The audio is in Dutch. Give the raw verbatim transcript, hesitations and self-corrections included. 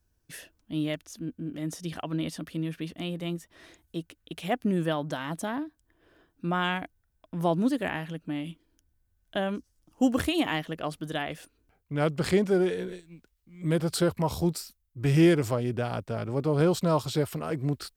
En je hebt m- mensen die geabonneerd zijn op je nieuwsbrief. En je denkt, ik, ik heb nu wel data, maar wat moet ik er eigenlijk mee? Um, hoe begin je eigenlijk als bedrijf? Nou, het begint er met het zeg maar goed beheren van je data. Er wordt al heel snel gezegd van, nou, ik moet